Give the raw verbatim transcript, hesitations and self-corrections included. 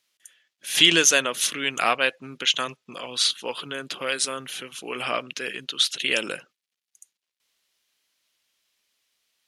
Viele seiner frühen Arbeiten bestanden aus Wochenendhäusern für wohlhabende Industrielle.